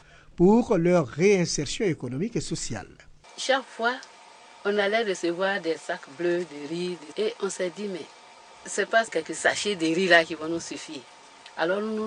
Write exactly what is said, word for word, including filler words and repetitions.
pour leur réinsertion économique et sociale. Chaque fois, on allait recevoir des sacs bleus de riz et on s'est dit, mais c'est pas quelques sachets de riz là qui vont nous suffire. Alors nous